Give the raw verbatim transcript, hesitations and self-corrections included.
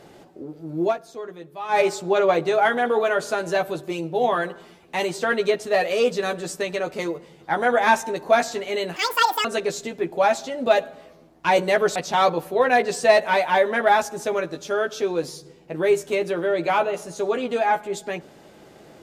what sort of advice, what do I do? I remember when our son Zeph was being born, and he's starting to get to that age, and I'm just thinking, okay, I remember asking the question, and in hindsight, it sounds like a stupid question, but I had never seen a child before, and I just said, I, I remember asking someone at the church who was had raised kids or very godly, I said, so what do you do after you spank